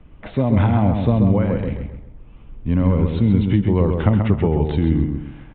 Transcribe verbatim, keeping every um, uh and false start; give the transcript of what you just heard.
somehow, some way. You know, as soon as people are comfortable to